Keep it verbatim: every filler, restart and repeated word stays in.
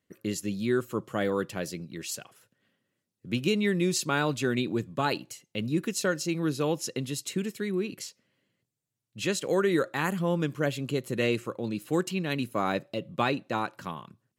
is the year for prioritizing yourself. Begin your new smile journey with Byte, and you could start seeing results in just two to three weeks. Just order your at-home impression kit today for only fourteen ninety-five dollars at byte dot com.